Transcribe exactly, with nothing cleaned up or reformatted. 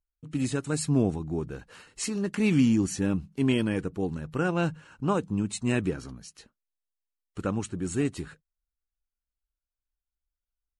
пятьдесят восьмого года, сильно кривился, имея на это полное право, но отнюдь не обязанность. Потому что без этих